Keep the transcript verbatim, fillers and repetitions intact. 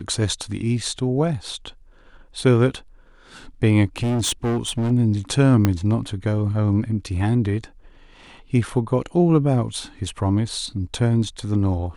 access to the east or west, so that, being a keen sportsman and determined not to go home empty-handed, he forgot all about his promise and turned to the north.